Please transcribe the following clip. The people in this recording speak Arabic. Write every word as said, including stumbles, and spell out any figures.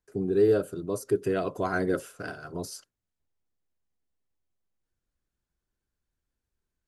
اسكندرية في الباسكت هي أقوى حاجة في مصر.